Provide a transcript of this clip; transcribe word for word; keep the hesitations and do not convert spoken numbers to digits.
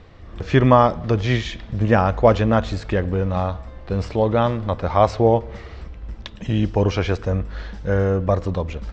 Firma do dziś dnia kładzie nacisk jakby na ten slogan, na to hasło i porusza się z tym bardzo dobrze.